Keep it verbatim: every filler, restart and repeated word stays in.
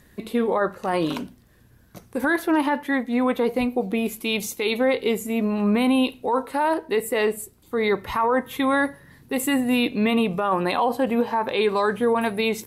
two are playing. The first one I have to review, which I think will be Steve's favorite, is the Mini Orca. This says for your power chewer. This is the mini bone. They also do have a larger one of these